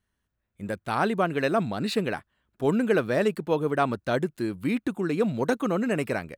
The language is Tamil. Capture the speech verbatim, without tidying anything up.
இந்தத் தாலிபான்கள் எல்லாம் மனுஷங்களா? பொண்ணுங்கள வேலைக்கு போக விடாம தடுத்து வீட்டுக்குள்ளேயே முடக்கணும்னு நினைக்கறாங்க.